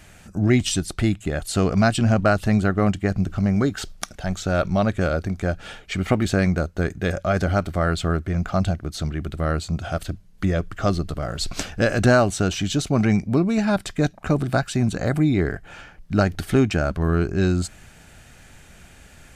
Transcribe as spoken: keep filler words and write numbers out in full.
reached its peak yet. So imagine how bad things are going to get in the coming weeks. Thanks, uh, Monica. I think uh, she was probably saying that they, they either have the virus or have been in contact with somebody with the virus and have to be out because of the virus. Uh, Adele says she's just wondering, will we have to get COVID vaccines every year, like the flu jab, or is